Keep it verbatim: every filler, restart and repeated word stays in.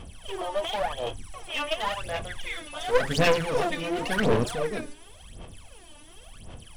Representative of the Human General, that's really good.